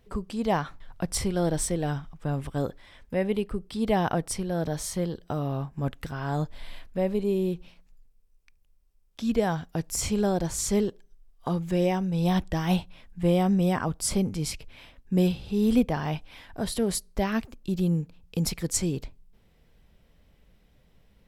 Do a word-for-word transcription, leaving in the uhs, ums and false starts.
kunne give dig at tillade dig selv at være vred? Hvad vil det kunne give dig at tillade dig selv at måtte græde? Hvad vil det give dig at tillade dig selv at være mere dig? Være mere autentisk med hele dig og stå stærkt i din integritet?